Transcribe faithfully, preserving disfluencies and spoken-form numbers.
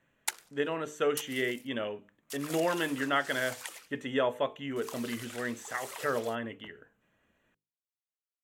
they don't associate, you know, in Norman, you're not going to get to yell fuck you at somebody who's wearing South Carolina gear.